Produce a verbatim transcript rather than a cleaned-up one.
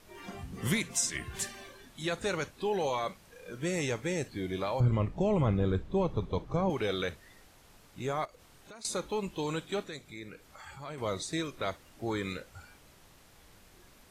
Vitsit. Ja tervetuloa V ja V-tyylillä ohjelman kolmannelle tuotantokaudelle. Ja tässä tuntuu nyt jotenkin aivan siltä, kuin